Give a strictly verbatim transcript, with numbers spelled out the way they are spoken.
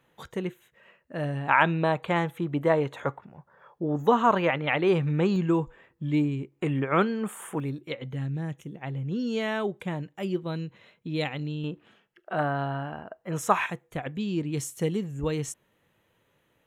مختلف عما كان في بداية حكمه، وظهر يعني عليه ميله للعنف وللإعدامات العلنية، وكان أيضا يعني آه إن صح التعبير يستلذ ويست